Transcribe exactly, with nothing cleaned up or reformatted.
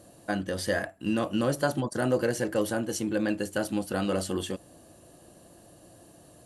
O sea, no, no estás mostrando que eres el causante, simplemente estás mostrando la solución.